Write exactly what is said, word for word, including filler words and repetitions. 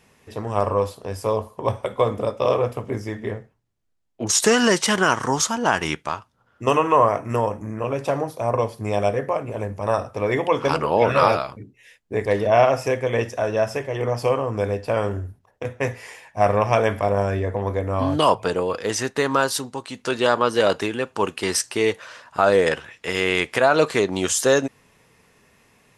Echamos arroz, eso va contra todos nuestros principios. ¿Ustedes le echan arroz a la arepa? No, no, no, a- no, no le echamos arroz ni a la arepa ni a la empanada. Te lo digo por el Ah, tema de no, Canadá, nada. de que allá sé que le, echa- allá sé que hay una zona donde le echan arroz a la empanada y yo como que no. No, pero ese tema es un poquito ya más debatible porque es que, a ver, eh, créanlo que ni usted